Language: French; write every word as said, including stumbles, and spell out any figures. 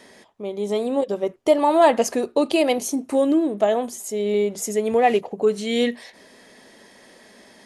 Mais les animaux doivent être tellement mal parce que, ok, même si pour nous, par exemple, c'est ces animaux-là, les crocodiles,